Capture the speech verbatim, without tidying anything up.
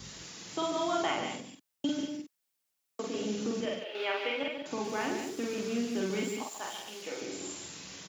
So lower back pain will be included in your fitness program to reduce the risk of such injuries.